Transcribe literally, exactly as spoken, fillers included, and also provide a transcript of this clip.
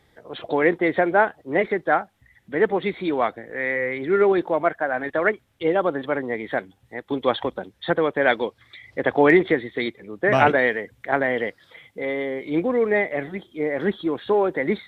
oso koherente izan da, naiz eta bere posizioak e, hirurogeiko hamarkadan eta orain erabat ezberdinak izan, e, puntu askotan, esate baterako, eta koherentziaz hitz egiten dute, bai. Hala ere, hala ere. E, ingurune erligioso eta eliz,